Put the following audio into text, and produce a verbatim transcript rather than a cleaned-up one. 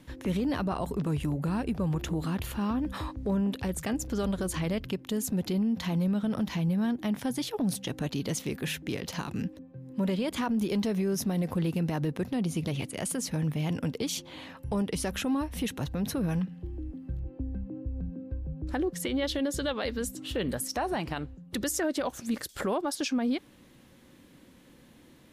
Wir reden aber auch über Yoga, über Motorradfahren und als ganz besonderes Highlight gibt es mit den Teilnehmerinnen und Teilnehmern ein Versicherungs-Jeopardy, das wir gespielt haben. Moderiert haben die Interviews meine Kollegin Bärbel Büttner, die Sie gleich als erstes hören werden, und ich. Und ich sag schon mal, viel Spaß beim Zuhören. Hallo Xenia, schön, dass du dabei bist. Schön, dass ich da sein kann. Du bist ja heute auch auf dem Explore. Warst du schon mal hier?